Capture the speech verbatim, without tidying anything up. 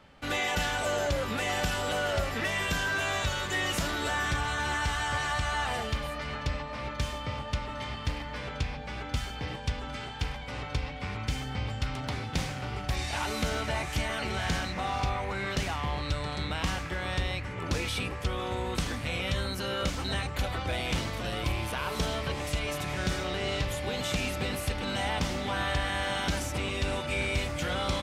Man, I love, man, I love, man, I love this life. I love that county line bar where they all know my drink. The way she throws her hands up when that cover band plays. I love the taste of her lips when she's been sipping that wine. I still get drunk.